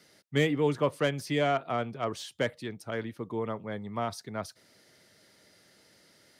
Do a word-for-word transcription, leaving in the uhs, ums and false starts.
Mate, you've always got friends here, and I respect you entirely for going out wearing your mask and asking